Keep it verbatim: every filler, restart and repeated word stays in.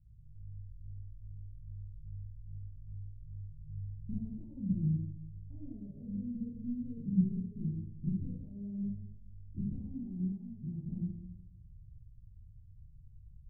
Na Melbourne, e nwere ebe ngosi ihe mgbe ochie nke Orient nke a ma ama maka